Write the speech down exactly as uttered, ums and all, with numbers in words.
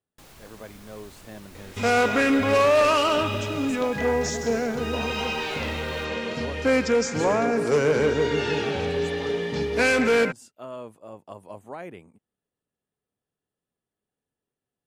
Everybody knows him and his. I've been brought to your doorstep. They just lie there. And then of, of, of, of writing.